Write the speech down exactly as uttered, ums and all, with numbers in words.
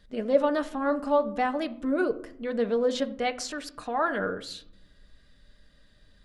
They live on a farm called Valley Brook near the village of Dexter's Corners.